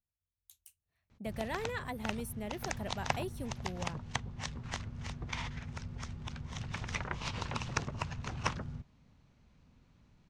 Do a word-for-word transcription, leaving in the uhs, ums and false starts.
Daga ranar Alhamis na rufe karɓar aikin kowa.